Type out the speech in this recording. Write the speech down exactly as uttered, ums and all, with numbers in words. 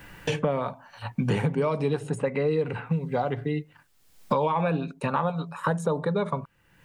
المستشفى بي- بيقعد يلف سجاير ومش عارف ايه. هو عمل كان عمل حادثة وكده.